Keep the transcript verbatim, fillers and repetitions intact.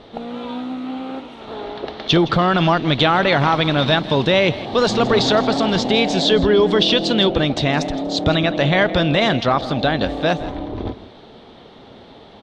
Joe Kern and Martin McGarty are having an eventful day. With a slippery surface on the stage, the Subaru overshoots in the opening test, spinning at the hairpin, then drops them down to fifth.